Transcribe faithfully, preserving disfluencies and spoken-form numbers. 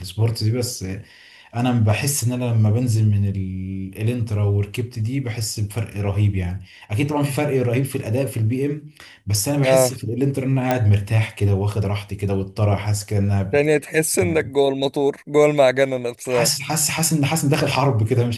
سبورت دي. بس انا بحس ان انا لما بنزل من ال- الانترا وركبت دي بحس بفرق رهيب يعني. اكيد طبعا في فرق رهيب في الاداء في البي ام، بس انا بحس اه، في الانترا ان انا قاعد مرتاح كده واخد راحتي كده، والطرا حاسس كده انها بت... يعني تحس انك جوه الموتور، جوه المعجنة نفسها. حاسس حاسس حاسس ان حاسس ان داخل حرب كده، مش